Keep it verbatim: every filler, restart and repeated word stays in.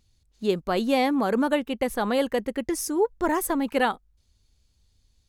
என் பையன் மருமகள்கிட்ட சமையல் கத்துக்கிட்டு சூப்பரா சமைக்கிறான்.